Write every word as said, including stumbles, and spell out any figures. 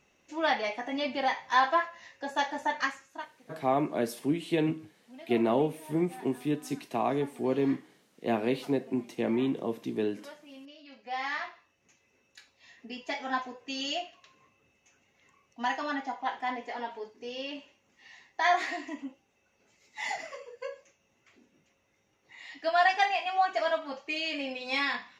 Pula dia katanya biar apa kesan-kesan abstrak. Kam als Frühchen genau fünfundvierzig Tage vor dem errechneten Termin auf die Welt. Terus ini juga dicat warna putih. Kemarin kan warna coklat kan, dicat warna putih. Tar. Kemarin kan ini mau cat warna putih ininya.